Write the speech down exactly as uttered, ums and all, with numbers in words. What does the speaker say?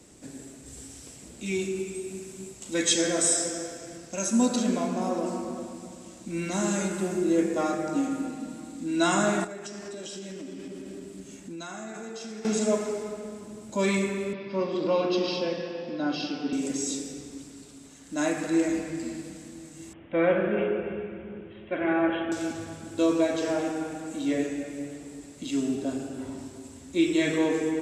I večeras razmotrimo malo najdublje patnje, najveću težinu, najveći uzrok koji prouzročiše naši grijesi. Najprije, prvi strašni događaj je Juda i njegov